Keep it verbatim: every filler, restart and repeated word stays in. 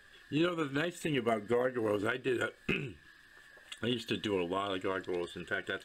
You know, the nice thing about gargoyles, I did a, I used to do a lot of gargoyles. In fact, that's